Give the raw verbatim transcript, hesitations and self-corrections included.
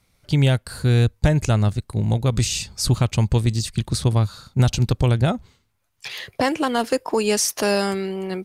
takim jak pętla nawyku. Mogłabyś słuchaczom powiedzieć w kilku słowach, na czym to polega? Pętla nawyku jest